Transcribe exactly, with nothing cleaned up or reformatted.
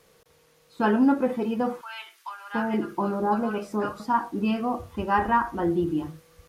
Su alumno preferido fue el Honorable Doctor Sousa Diego Cegarra Valdivia.